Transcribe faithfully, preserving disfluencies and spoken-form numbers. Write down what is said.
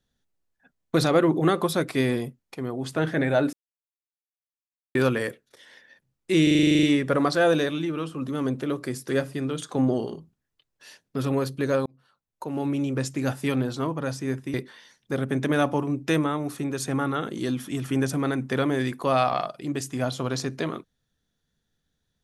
Pues a ver, una cosa que, que me gusta en general ha sido leer. Y, pero más allá de leer libros, últimamente lo que estoy haciendo es como, no sé cómo explicar, como mini investigaciones, ¿no? Por así decir. De repente me da por un tema un fin de semana y el, y el fin de semana entero me dedico a investigar sobre ese tema.